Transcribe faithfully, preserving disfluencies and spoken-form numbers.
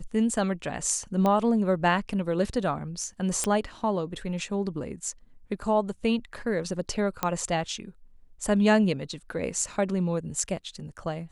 thin summer dress, the modelling of her back and of her lifted arms, and the slight hollow between her shoulder blades, recalled the faint curves of a terracotta statue, some young image of Grace hardly more than sketched in the clay.